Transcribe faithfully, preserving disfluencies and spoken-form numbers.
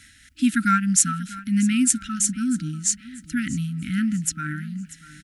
He forgot himself in the maze of possibilities, threatening and inspiring,